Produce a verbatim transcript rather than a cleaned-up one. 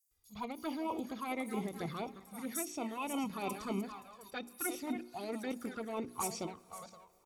भवतः उपहारगृहतः गृहसमारम्भार्थं तत्र फुड् आर्डर् कृतवान् आसम्।